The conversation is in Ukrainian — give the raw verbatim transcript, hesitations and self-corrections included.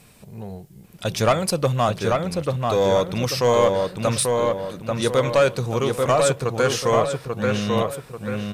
Ну, а чи реально це догнати? Чи реально це догнати? То, реально тому, це що, тому, що, там, що, там, я пам'ятаю, ти говорив фразу про те, що, про те, що